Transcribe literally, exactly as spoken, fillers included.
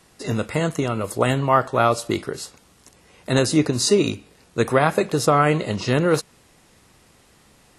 in the pantheon of landmark loudspeakers. And as you can see, the graphic design and generous